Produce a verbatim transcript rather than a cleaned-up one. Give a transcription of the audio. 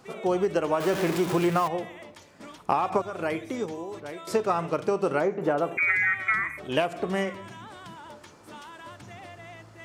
कोई भी दरवाज़ा खिड़की खुली ना हो। आप अगर राइटी हो, राइट से काम करते हो तो राइट ज़्यादा, लेफ्ट में